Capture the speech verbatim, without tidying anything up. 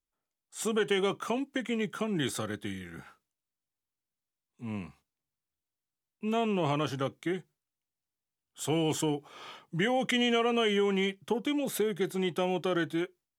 すべてが完璧に管理されている。うん。何の話だっけ？そうそう。病気にならないようにとても清潔に保たれて、